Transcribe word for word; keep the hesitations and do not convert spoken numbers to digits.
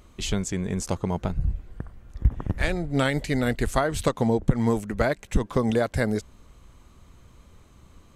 In, in Stockholm Open. And nineteen ninety-five Stockholm Open moved back to Kungliga Tennis